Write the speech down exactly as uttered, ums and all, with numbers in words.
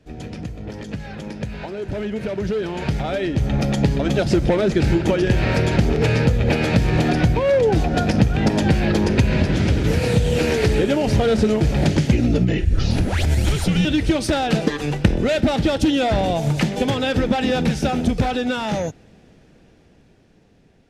On avait promis de vous faire bouger, hein. Allez, on va tenir ces promesses, qu'est-ce que vous croyez? Ouh, les démonstrations là, c'est nous. Le souvenir du Cursal, Ray Parker Junior Come on, everybody up, it's time to party now.